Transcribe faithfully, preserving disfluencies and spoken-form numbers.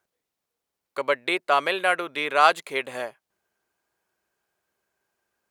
ਕਬੱਡੀ ਤਾਮਿਲਨਾਡੂ ਦੀ ਰਾਜ ਖੇਡ ਹੈ।